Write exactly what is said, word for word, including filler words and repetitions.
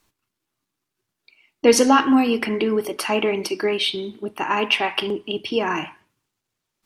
There's a lot more you can do with a tighter integration with the eye tracking A P I.